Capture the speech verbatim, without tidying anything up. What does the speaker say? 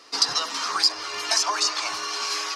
to the prison as hard as you can.